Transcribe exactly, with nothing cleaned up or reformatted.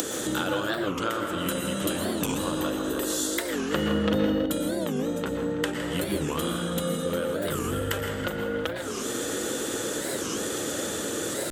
I don't have no time for you to be playing with my heart like this. You can run.